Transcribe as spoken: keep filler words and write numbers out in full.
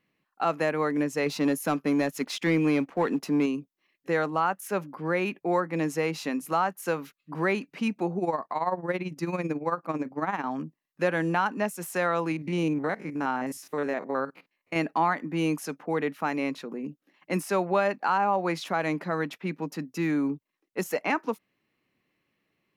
of that organization is something that's extremely important to me. There are lots of great organizations, lots of great people who are already doing the work on the ground that are not necessarily being recognized for that work and aren't being supported financially. And so what I always try to encourage people to do is to amplify